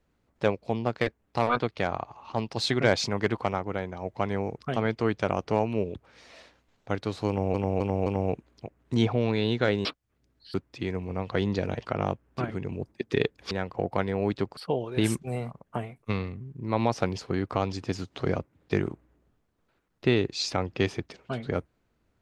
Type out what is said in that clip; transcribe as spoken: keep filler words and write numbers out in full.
でもこんだけ貯めときゃ半年ぐらいはしのげるかなぐらいなお金を貯めといたら、あとはもう、割とその、の、の、の、日本円以外にっていうのもなんかいいんじゃないかなっていうふうに思ってて、なんかお金を置いとく。そうですね。はい。うん。まあ、まさにそういう感じでずっとやってる。で、資産形成っていうのをちょっとやっ